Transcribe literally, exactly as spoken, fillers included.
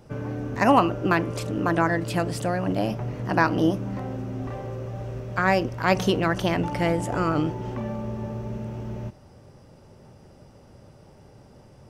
I don't want my, my daughter to tell the story one day about me. I, I keep Narcan because um,